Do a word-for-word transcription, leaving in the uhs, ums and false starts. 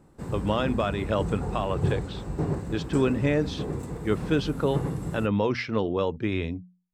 of Mind, Body, Health, and Politics is to enhance your physical and emotional well-being